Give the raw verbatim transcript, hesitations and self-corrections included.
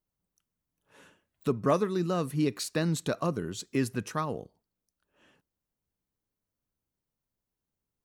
The brotherly love he extends to others is the trowel.